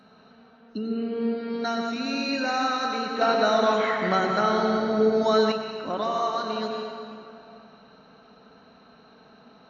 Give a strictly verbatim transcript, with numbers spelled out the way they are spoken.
إن في ذلك لرحمة وذكرى